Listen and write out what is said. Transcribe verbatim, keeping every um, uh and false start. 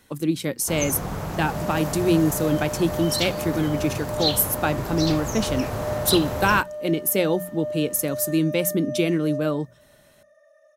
of the research says that by doing so and by taking steps, you're going to reduce your costs by becoming more efficient. So that in itself will pay itself. So the investment generally will